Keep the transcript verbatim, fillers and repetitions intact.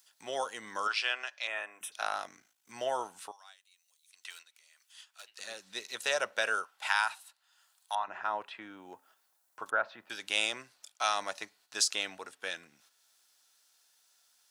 more immersion and um, more variety in what you can do in the game. Uh, if they had a better path on how to progress you through the game, um, I think this game would have been